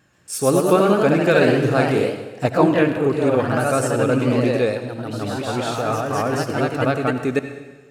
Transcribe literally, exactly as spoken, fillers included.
ಸ್ವಲ್ಪ ಕನಿಕರ ಇದ್ದ ಹಾಗೆ ಅಕೌಂಟೆಂಟ್ ಕೊಟ್ಟಿರೋ ಹಣಕಾಸು ವರದಿ ನೋಡಿದ್ರೆ ನಮ್ಮ ಭವಿಷ್ಯ ಹಾಳು ತರ ಕಾಣ್ತಿದೆ.